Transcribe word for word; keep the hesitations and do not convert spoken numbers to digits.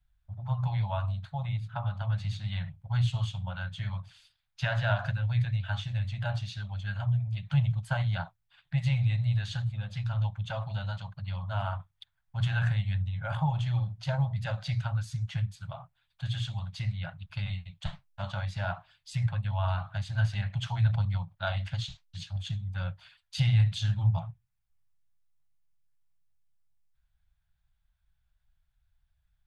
狐朋狗友啊，你脱离他们，他们其实也不会说什么的，就假假可能会跟你寒暄两句，但其实我觉得他们也对你不在意啊。毕竟连你的身体的健康都不照顾的那种朋友，那我觉得可以远离，然后就加入比较健康的新圈子吧。这就是我的建议啊，你可以找找找一下新朋友啊，还是那些不抽烟的朋友，来开始尝试你的戒烟之路吧。